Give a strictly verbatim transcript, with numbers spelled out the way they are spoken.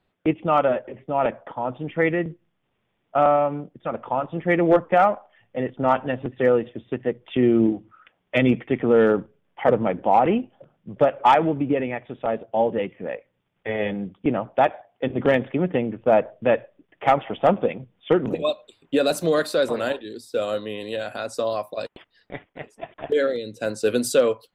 it's not a it's not a concentrated um, it's not a concentrated workout, and it's not necessarily specific to any particular part of my body. But I will be getting exercise all day today, and you know that in the grand scheme of things, that that counts for something, certainly. Well, yeah, that's more exercise than I do. So I mean, yeah, hats off. Like, it's very intensive. And so